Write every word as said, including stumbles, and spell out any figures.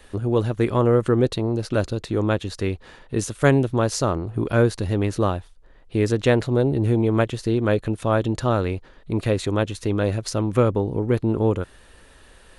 who will have the honour of remitting this letter to your Majesty, is the friend of my son, who owes to him his life. He is a gentleman in whom your Majesty may confide entirely, in case your Majesty may have some verbal or written order.